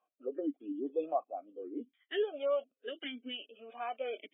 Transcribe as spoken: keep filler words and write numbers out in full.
လုပ်ပိုင်ခွင့်ရုပ်သိမ်းမှပြန်ပြီးတော့လေအဲ့လိုမျိုးလုပ်ပိုင်ခွင့်ယူထားတဲ့